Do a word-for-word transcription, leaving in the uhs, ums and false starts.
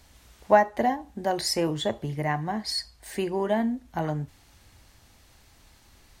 Quatre dels seus epigrames figuren a l'Antologia.